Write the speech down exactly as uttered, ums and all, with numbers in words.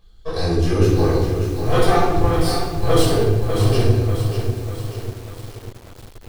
And the Jewish point.